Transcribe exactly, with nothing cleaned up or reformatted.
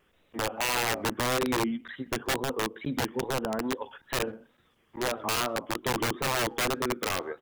No a vybral její příběh o hledání otce. No a proto musela o tom vyprávět.